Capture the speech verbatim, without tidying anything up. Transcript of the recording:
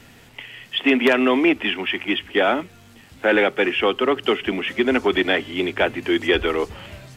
Στην διανομή της μουσικής πια, θα έλεγα περισσότερο, εκτός στη μουσική δεν έχω δει να έχει γίνει κάτι το ιδιαίτερο